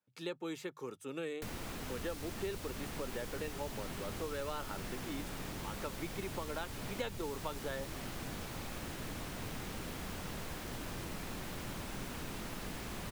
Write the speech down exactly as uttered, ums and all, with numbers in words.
इतले पयशे खर्चूनय म्हज्या मुखेल प्रतिस्पर्ध्याकडेन हो म्हत्वाचो वेव्हार हारतकीच म्हाका विक्री पंगडाक कित्याक दवरपाक जाय?